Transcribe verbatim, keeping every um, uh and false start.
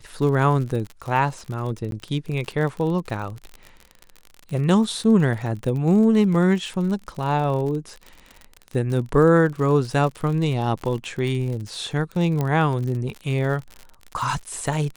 flew around the glass mountain, keeping a careful lookout. And no sooner had the moon emerged from the clouds than the bird rose up from the apple tree and, circling round in the air, caught sight